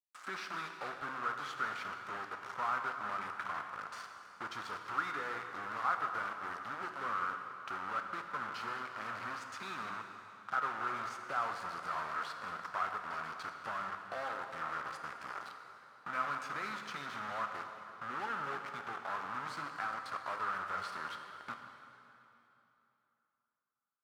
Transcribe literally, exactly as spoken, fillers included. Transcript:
officially open registration for the Private Money Conference, which is a three-day live event where you will learn directly from Jay and his team how to raise thousands of dollars in private money to fund all of your real estate deals. Now, in today's changing market, more and more people are losing out to other investors